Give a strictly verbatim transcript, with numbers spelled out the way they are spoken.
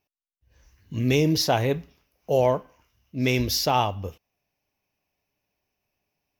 Mem Sahib or Mem Saab.